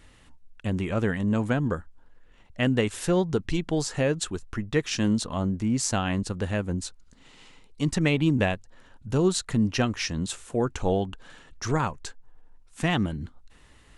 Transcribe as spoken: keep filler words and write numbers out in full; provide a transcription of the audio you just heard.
and the other in November. And they filled the people's heads with predictions on these signs of the heavens, intimating that those conjunctions foretold drought, famine,